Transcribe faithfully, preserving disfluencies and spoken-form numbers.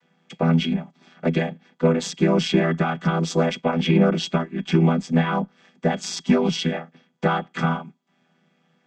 Bongino. Again, go to Skillshare.com slash Bongino to start your two months now. That's Skillshare dot com.